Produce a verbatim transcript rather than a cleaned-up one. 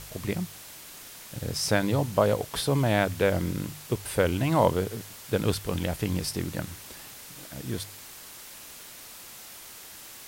problem. Sen jobbar jag också med uppföljning av den ursprungliga fingerstudien. Just